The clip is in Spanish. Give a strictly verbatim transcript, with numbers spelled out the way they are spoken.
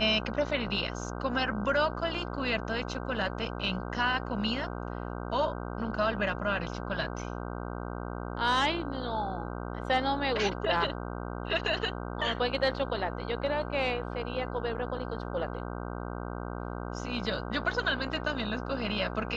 Eh, ¿Qué preferirías? ¿Comer brócoli cubierto de chocolate en cada comida o nunca volver a probar el chocolate? Ay, no, esa no me gusta. No me puede quitar el chocolate. Yo creo que sería comer brócoli con chocolate. Sí, yo, yo personalmente también lo escogería porque